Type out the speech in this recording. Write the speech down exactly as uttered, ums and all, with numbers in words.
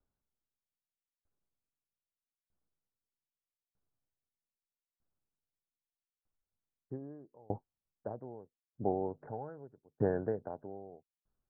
그 어 나도 뭐 경험해 보지 못했는데 나도